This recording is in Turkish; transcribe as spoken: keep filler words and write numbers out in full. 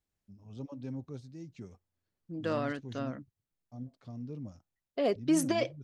O zaman demokrasi değil ki o. Bizi hiç Doğru, boşuna doğru. kan- kandırma. Evet, Bilmiyorum ne bizde diyorsun?